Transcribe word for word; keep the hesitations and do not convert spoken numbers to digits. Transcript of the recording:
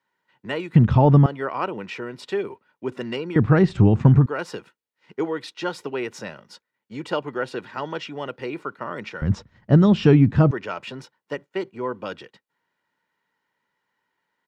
Now you can call them on your auto insurance too with the Name Your Price tool from Progressive. It works just the way it sounds. You tell Progressive how much you want to pay for car insurance, and they'll show you coverage options that fit your budget.